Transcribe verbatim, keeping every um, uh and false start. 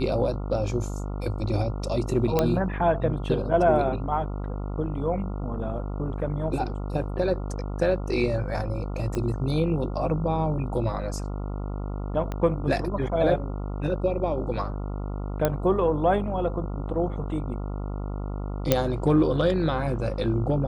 في اوقات بشوف فيديوهات اي تريبل هو اي المنحة كانت شغالة معك كل يوم ولا كل كام يوم في لا الأسبوع؟ كانت تلات تلات ايام، يعني كانت الاثنين والاربع والجمعة مثلا. لو كنت لا بتروح تلات آه، تلات واربع وجمعة، كان كله اونلاين ولا كنت بتروح وتيجي؟ يعني كله اونلاين ما عدا الجمعة